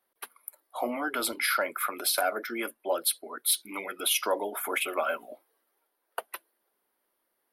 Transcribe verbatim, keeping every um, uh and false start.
Homer doesn't shrink from the savagery of blood sports nor the struggle for survival.